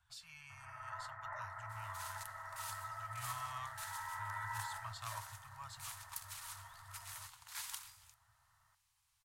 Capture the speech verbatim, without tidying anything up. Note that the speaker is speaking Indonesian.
masih sempet lah junior junior di masa waktu itu gua sempet